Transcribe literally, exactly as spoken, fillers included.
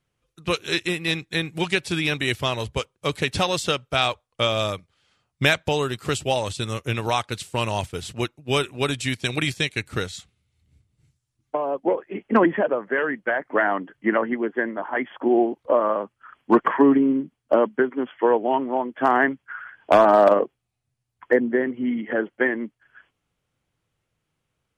but in, in, in, we'll get to the N B A Finals. But okay, tell us about uh, Matt Bullard and Chris Wallace in the in the Rockets front office. What what what did you think? What do you think of Chris? Uh, well, you know, he's had a varied background. You know, he was in the high school uh, recruiting uh, business for a long, long time, uh, and then he has been